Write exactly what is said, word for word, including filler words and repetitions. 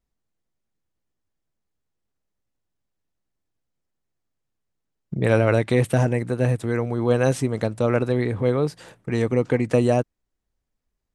Mira, la verdad que estas anécdotas estuvieron muy buenas y me encantó hablar de videojuegos, pero yo creo que ahorita ya